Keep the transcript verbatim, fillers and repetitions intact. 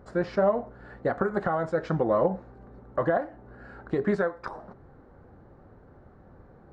this show? Yeah, put it in the comment section below. Okay? Okay, peace out.